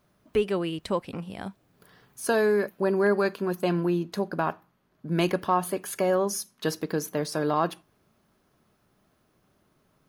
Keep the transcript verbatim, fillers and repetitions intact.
big are we talking here? So when we're working with them, we talk about megaparsec scales just because they're so large.